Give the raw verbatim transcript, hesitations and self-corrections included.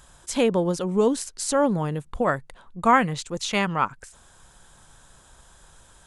table was a roast sirloin of pork, garnished with shamrocks.